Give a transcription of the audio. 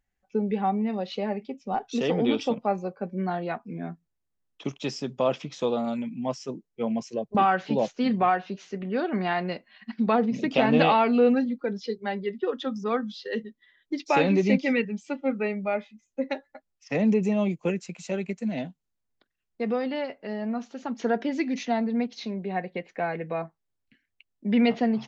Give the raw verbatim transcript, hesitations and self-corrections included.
bir hamle var, şey hareket var. Şey Mesela onu diyorsun? Çok fazla kadınlar yapmıyor. Türkçesi barfix olan hani muscle, yok muscle up. Barfix değil, barfix'i biliyorum yani. Barfix'e Kendini... kendi ağırlığını yukarı çekmen gerekiyor. O çok zor bir şey. Hiç barfix dediğin... çekemedim. Sıfırdayım barfix'te. Senin dediğin o yukarı çekiş hareketi ne ya? Ya böyle e, nasıl desem trapezi güçlendirmek için bir hareket galiba. Bir metanik